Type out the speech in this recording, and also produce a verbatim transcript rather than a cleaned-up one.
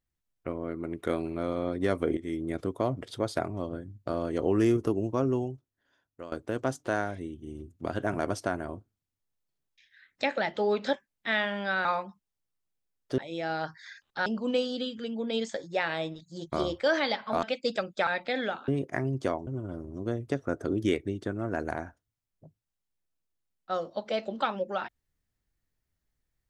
Rồi mình cần ờ, gia vị thì nhà tôi có có sẵn rồi. Ờ, dầu ô liu tôi cũng có luôn. Rồi tới pasta thì bà thích ăn lại pasta nào? Chắc là tôi thích ăn ờ, Thích lại ờ, ờ, linguine đi, linguine sợi dài dẹt ờ dẹt á, hay là ông ờ, cái tia tròn tròn cái loại. cái ăn tròn đó là ok, chắc là thử dẹt đi cho nó lạ lạ. Ừ, ok, cũng còn một loại